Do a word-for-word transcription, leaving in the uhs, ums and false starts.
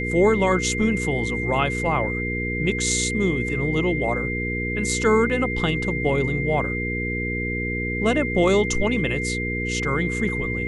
four large spoonfuls of rye flour, mixed smooth in a little water, and stirred in a pint of boiling water. Let it boil twenty minutes, stirring frequently.